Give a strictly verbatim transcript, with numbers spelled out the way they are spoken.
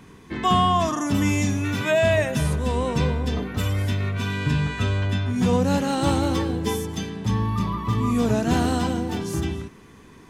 Por mis besos llorarás, llorarás.